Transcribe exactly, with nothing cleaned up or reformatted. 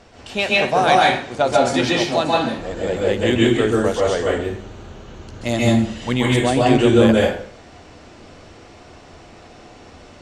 can't, can't provide without some additional funding. They, they, they do get very frustrated. And, and when you, when you explain to them that